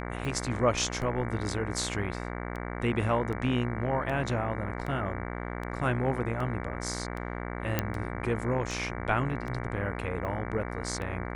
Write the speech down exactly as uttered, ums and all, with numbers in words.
A hasty rush troubled the deserted street. They beheld a being more agile than a clown climb over the omnibus, and Gavroche bounded into the barricade, all breathless, saying,